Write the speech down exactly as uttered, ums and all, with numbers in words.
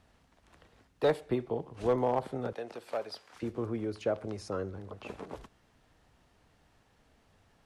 Deaf people were more often identified as people who use Japanese Sign Language.